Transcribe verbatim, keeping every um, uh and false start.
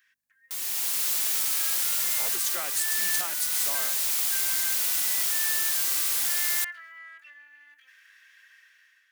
Paul describes three types of sorrow.